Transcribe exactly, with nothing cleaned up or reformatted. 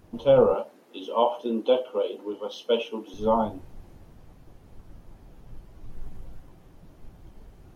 Terra is often decorated with a special design.